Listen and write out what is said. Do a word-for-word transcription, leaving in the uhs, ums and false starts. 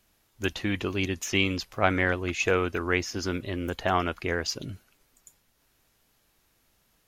The two deleted scenes primarily show the racism in the town of Garrison.